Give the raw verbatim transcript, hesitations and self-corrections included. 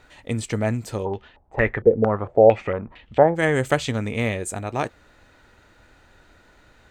instrumental take a bit more of a forefront. Very, very refreshing on the ears, and I'd like